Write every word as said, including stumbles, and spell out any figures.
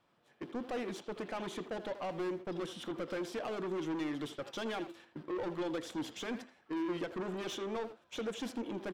I tutaj spotykamy się po to, aby podnosić kompetencje, ale również wymieniać doświadczenia, oglądać swój sprzęt, jak również no, przede wszystkim integrować